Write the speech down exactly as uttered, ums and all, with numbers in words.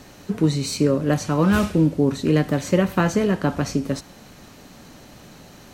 Oposició, la segona el concurs i la tercera fase la capacitació.